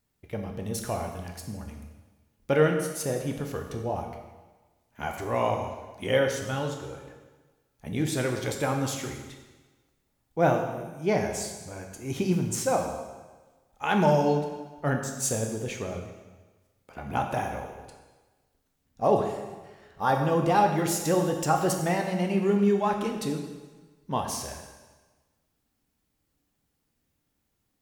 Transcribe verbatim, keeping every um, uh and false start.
pick him up in his car the next morning. But Ernst said he preferred to walk. "After all, the air smells good. And you said it was just down the street." "Well, yes, but even so." "I'm old," Ernst said with a shrug. "But I'm not that old." "Oh, I've no doubt you're still the toughest man in any room you walk into," Moss said.